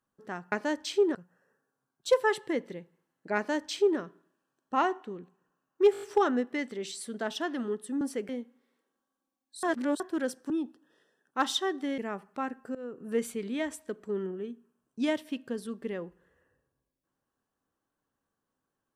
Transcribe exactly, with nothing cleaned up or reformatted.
Ta, gata cina. Ce faci, Petre? Gata cina. Patul. Mi-e foame, Petre, și sunt așa de mulțumit în secret. Satul răspunit, așa de grav, parcă veselia stăpânului i-ar fi căzut greu.